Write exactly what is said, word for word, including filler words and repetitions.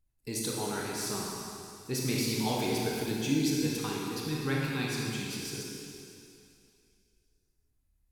is to honour his son. This may seem obvious, but for the Jews at the time, this meant recognising Jesus as